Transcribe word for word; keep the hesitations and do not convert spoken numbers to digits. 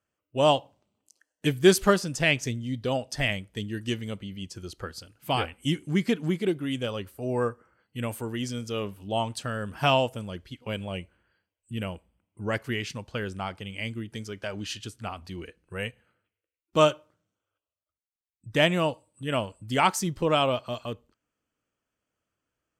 well, if this person tanks and you don't tank, then you're giving up E V to this person. Fine. Yeah. We could we could agree that like for, you know, for reasons of long-term health and like people and like, you know, recreational players not getting angry, things like that, we should just not do it, right? But Daniel, you know, Deoxy put out a, a,